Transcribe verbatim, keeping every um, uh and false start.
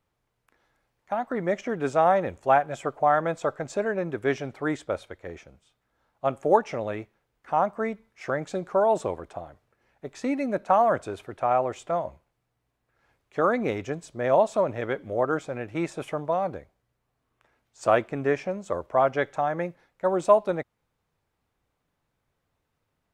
Concrete mixture design and flatness requirements are considered in Division three specifications. Unfortunately, concrete shrinks and curls over time, exceeding the tolerances for tile or stone. Curing agents may also inhibit mortars and adhesives from bonding. Site conditions or project timing can result in